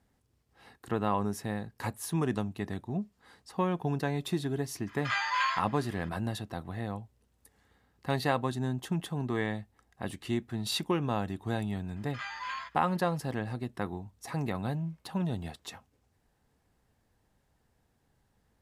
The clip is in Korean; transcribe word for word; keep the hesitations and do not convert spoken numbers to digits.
그러다 어느새 갓 스물이 넘게 되고 서울 공장에 취직을 했을 때 아버지를 만나셨다고 해요. 당시 아버지는 충청도의 아주 깊은 시골 마을이 고향이었는데 빵 장사를 하겠다고 상경한 청년이었죠.